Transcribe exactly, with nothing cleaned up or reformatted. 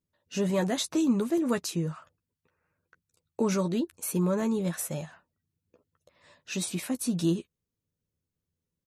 Je viens d'acheter une nouvelle voiture. Aujourd'hui, c'est mon anniversaire. Je suis fatiguée.